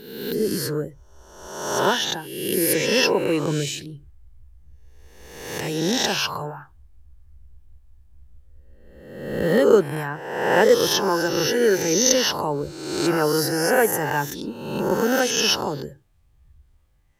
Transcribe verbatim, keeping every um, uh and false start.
i zły. Zwłaszcza, gdy coś nie po jego myśli. Tajemnicza szkoła. Pewnego dnia Radek otrzymał zaproszenie do tajemniczej szkoły, gdzie miał rozwiązywać zagadki i pokonywać przeszkody.